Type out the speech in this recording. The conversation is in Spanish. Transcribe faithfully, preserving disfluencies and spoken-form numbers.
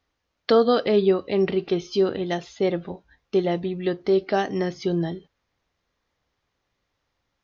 Todo ello enriqueció el acervo de la Biblioteca Nacional.